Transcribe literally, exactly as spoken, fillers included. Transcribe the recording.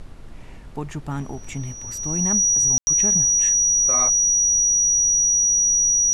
Podžupan občine Postojna Zvonko Črnač.